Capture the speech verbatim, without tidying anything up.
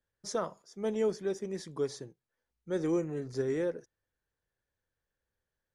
Ass-a tmanya u tlatin iseggasen ma d win n Lezzayer.